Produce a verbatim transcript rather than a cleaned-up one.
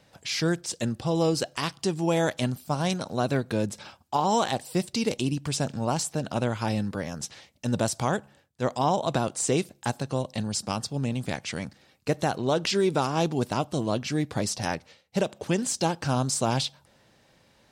Shirts and polos, activewear, and fine leather goods, all at fifty to eighty percent less than other high-end brands. And the best part? They're all about safe, ethical, and responsible manufacturing. Get that luxury vibe without the luxury price tag. Hit up quince.com slash